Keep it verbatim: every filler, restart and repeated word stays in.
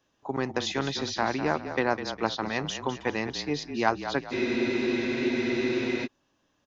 Documentació necessària per a desplaçaments, conferències i altres activitats.